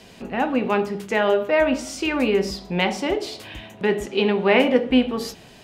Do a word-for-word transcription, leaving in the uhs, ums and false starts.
Uh, we want to tell a very serious message, but in a way that people